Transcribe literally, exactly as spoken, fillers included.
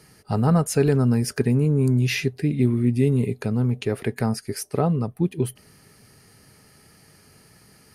Она нацелена на искоренение нищеты и выведение экономики африканских стран на путь устойчивого развития.